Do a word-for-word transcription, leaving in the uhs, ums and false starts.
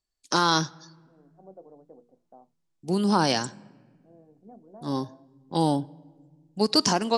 아, 음, 한 번도 물어보지 못했어. 문화야. 음, 그냥 문화야. 어, 어. 뭐 또 다른 거